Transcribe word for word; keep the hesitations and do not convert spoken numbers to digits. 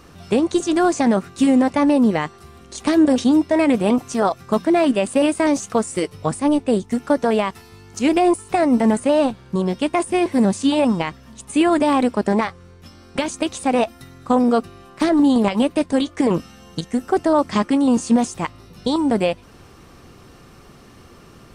電気自動車の普及のためには、基幹部品となる電池を国内で生産しコスを下げていくことや、充電スタンドの整備に向けた政府の支援が必要であることな、が指摘され、今後、官民挙げて取り組ん、いくことを確認しました。インドで、